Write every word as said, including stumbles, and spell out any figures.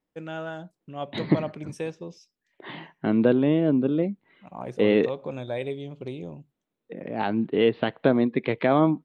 nada, no apto para princesos. Ándale, ándale. Ay, sobre eh, todo con el aire bien frío. Eh, exactamente, que acaban